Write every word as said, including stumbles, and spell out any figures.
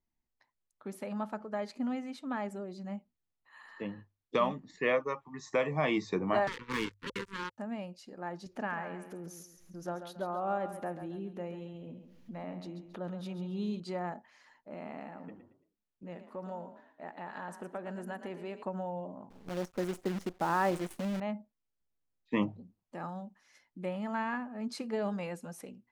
Cursei em uma faculdade que não existe mais hoje, né? Sim. Então, É, você é da publicidade raiz, você é do é, marketing raiz. exatamente, lá de trás dos, dos outdoors da vida e, né, de plano de mídia, é, né, como é, é, as propagandas na T V como uma das coisas principais, assim, né? Sim. Então, bem lá, antigão mesmo, assim.